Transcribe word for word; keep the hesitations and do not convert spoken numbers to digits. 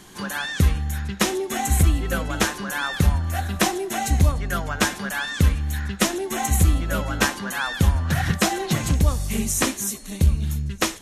What I see. Tell me what you see. You know I like what I want. Tell me what you want. You know I like what I see. Tell me what you see. You know I like what I want. Tell me what you want. Hey, sexy thing.